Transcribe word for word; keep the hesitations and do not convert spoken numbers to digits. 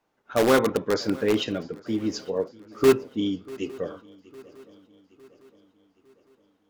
However, the presentation of the previous work could be deeper.